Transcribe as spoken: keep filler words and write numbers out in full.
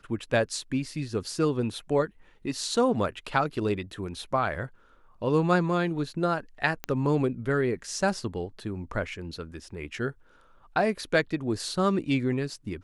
which that species of sylvan sport is so much calculated to inspire, although my mind was not at the moment very accessible to impressions of this nature, I expected with some eagerness the